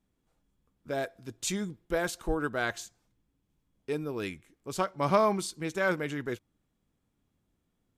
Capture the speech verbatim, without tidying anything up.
that the two best quarterbacks in the league, let's talk Mahomes, his dad was Major League Baseball.